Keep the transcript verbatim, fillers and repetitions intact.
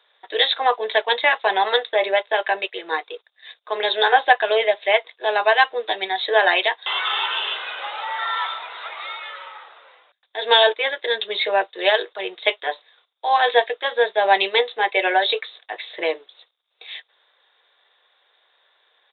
temperatures com a conseqüència de fenòmens derivats del canvi climàtic, com les onades de calor i de fred, l'elevada contaminació de l'aire, les malalties de transmissió bacterial per insectes o els efectes d'esdeveniments meteorològics extrems.